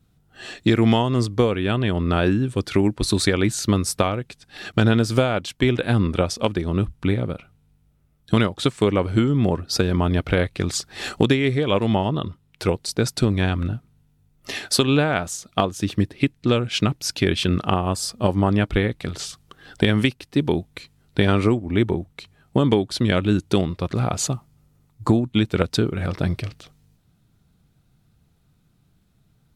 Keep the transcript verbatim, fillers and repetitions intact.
I romanens början är hon naiv och tror på socialismen starkt, men hennes världsbild ändras av det hon upplever. Hon är också full av humor, säger Manja Präkels, och det är hela romanen, trots dess tunga ämne. Så läs Als ich mit Hitler Schnapskirchen aß av Manja Präkels. Det är en viktig bok, det är en rolig bok och en bok som gör lite ont att läsa. God litteratur helt enkelt.